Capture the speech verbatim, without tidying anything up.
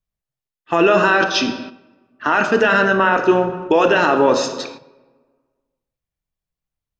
حالا هرچی، حرف دهن مردم باد هواست.